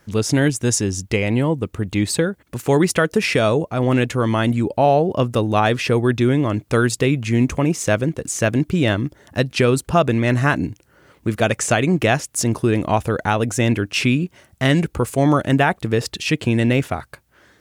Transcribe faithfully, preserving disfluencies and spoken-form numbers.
Listeners, this is Daniel, the producer. Before we start the show, I wanted to remind you all of the live show we're doing on Thursday, June twenty-seventh at seven p.m. at Joe's Pub in Manhattan. We've got exciting guests, including author Alexander Chee and performer and activist Shekinah Nayfak.